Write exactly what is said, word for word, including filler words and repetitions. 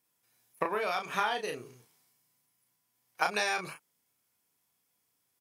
For real, I'm hiding. I'm not.